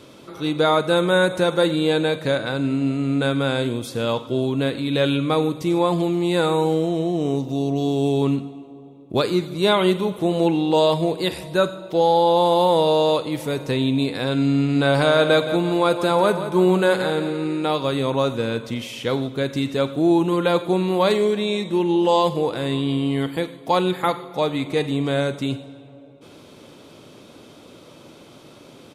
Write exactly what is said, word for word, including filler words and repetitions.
بعدما تبين كأنما يساقون إلى الموت وهم ينظرون وإذ يعدكم الله إحدى الطائفتين أنها لكم وتودون أن غير ذات الشوكة تكون لكم ويريد الله أن يحق الحق بكلماته